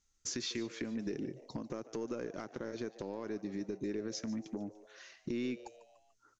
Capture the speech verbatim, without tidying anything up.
assistir o filme dele, contar toda a trajetória de vida dele, vai ser muito bom. E